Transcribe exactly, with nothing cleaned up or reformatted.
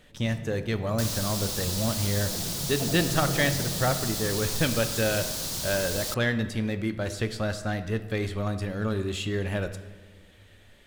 Can't uh, give Wellington all that they want here. Didn't didn't talk transfer to property there with him, but uh, uh, that Clarendon team they beat by six last night did face Wellington earlier this year and had a